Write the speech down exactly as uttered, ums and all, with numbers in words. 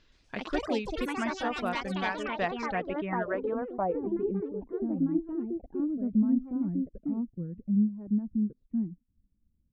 I quickly picked myself up and rather vexed I began a regular fight with the insolent coon. He was my size, but awkward, and he had nothing but strength.